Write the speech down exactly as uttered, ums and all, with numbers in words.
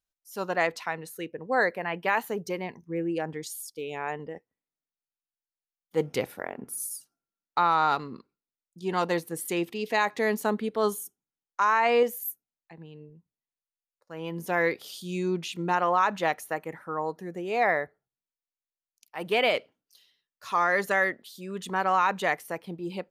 so that I have time to sleep and work. And I guess I didn't really understand the difference. Um, you know, there's the safety factor in some people's eyes. I mean, planes are huge metal objects that get hurled through the air. I get it. Cars are huge metal objects that can be hit